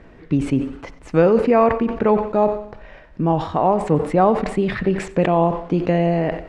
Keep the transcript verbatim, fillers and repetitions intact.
bin seit zwölf Jahren bei ProCap, mache auch Sozialversicherungsberatungen,